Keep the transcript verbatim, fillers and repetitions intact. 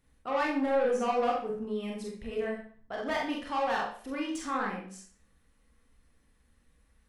"Oh, I know it is all up with me," answered Peter, "but let me call out three times."